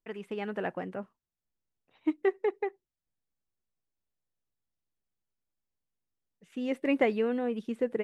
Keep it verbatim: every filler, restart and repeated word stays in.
Perdiste, ya no te la cuento. Sí, es treinta y uno y dijiste